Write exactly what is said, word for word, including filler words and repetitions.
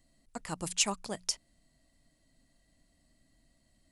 A cup of chocolate.